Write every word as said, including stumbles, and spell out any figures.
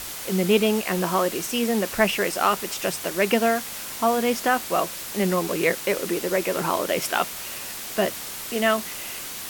in the knitting and the holiday season, the pressure is off. It's just the regular holiday stuff. Well, in a normal year, it would be the regular holiday stuff. But, you know,